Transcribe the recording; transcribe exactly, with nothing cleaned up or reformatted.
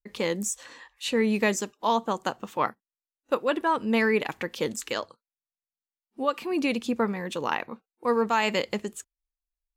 kids. I'm sure you guys have all felt that before. But what about married after kids guilt? What can we do to keep our marriage alive? Or revive it if it's